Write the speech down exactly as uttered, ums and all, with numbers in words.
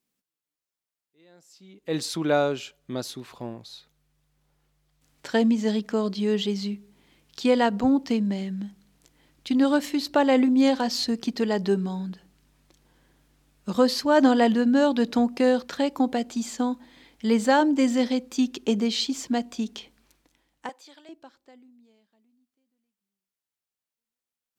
Et ainsi elle soulage ma souffrance. Très miséricordieux Jésus, qui est la bonté même, tu ne refuses pas la lumière à ceux qui te la demandent. Reçois dans la demeure de ton cœur très compatissant les âmes des hérétiques et des schismatiques. Attire-les par ta lumière.